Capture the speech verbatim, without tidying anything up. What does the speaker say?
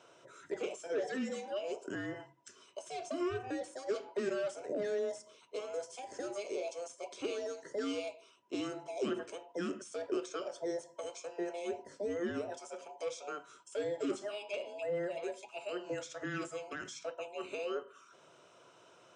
Okay, so as everything goes, um, it seems to have mostly like battles and areas, and there's two kinds of agents that can create and the African Dark Side action, as well as Ultramarine Core, which is a conditioner. So that's where you get lower energy, hard moisturizing, not stripping your hair.